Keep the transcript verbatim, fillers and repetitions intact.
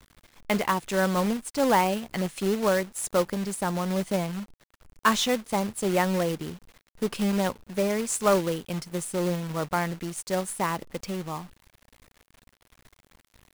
and after a moment's delay and a few words spoken to someone within, ushered thence a young lady, who came out very slowly into the saloon where Barnaby still sat at the table.